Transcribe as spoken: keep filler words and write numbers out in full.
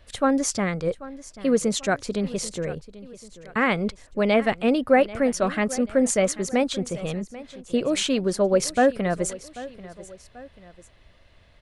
To understand it, he was instructed in history. And whenever any great prince or handsome princess was mentioned to him, he or she was always spoken of as